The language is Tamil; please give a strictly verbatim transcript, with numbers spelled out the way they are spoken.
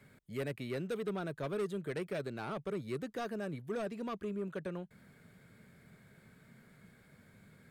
எனக்கு எந்தவிதமான கவரேஜும் கிடைக்காதுன்னா அப்புறம் எதுக்காக நான் இவ்ளோ அதிகமா பிரீமியம் கட்டணும்?